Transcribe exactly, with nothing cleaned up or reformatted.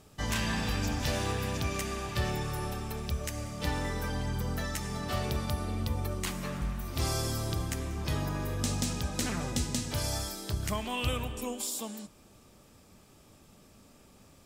Come a little closer.